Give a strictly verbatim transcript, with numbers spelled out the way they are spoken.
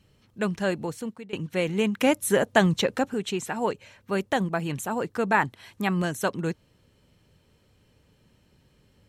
đồng thời bổ sung quy định về liên kết giữa tầng trợ cấp hưu trí xã hội với tầng bảo hiểm xã hội cơ bản nhằm mở rộng đối